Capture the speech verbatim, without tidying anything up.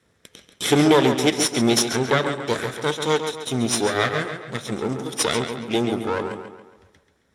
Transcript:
Kriminalität ist gemäß Angaben der Haftanstalt Timisoara nach dem Umbruch zu einem Problem geworden.